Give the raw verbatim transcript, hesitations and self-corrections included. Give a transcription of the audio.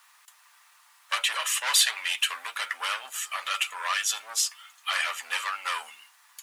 But you are forcing me to look at wealth and at horizons I have never known.